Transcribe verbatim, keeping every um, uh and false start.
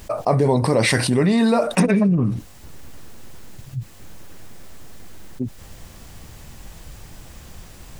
Abbiamo ancora Shaquille O'Neal.